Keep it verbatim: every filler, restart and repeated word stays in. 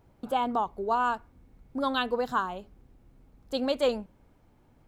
อีแจนบอกกูว่ามึงเอางานกูไปขายจริงไม่จริง